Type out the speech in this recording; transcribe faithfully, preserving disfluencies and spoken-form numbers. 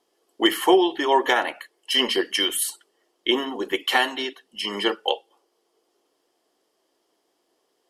We fold the organic ginger juice in with the candied ginger pulp.